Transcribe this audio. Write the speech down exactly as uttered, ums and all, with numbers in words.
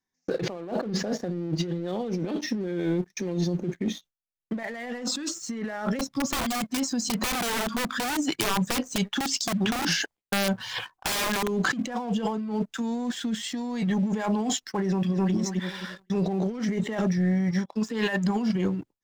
Enfin là comme ça, ça me dit rien. Je veux bien que tu me, que tu m'en dises un peu plus. Bah, la R S E, c'est la responsabilité sociétale de l'entreprise et en fait, c'est tout ce qui touche euh, aux critères environnementaux, sociaux et de gouvernance pour les entreprises. Donc en gros, je vais faire du, du conseil là-dedans. Je vais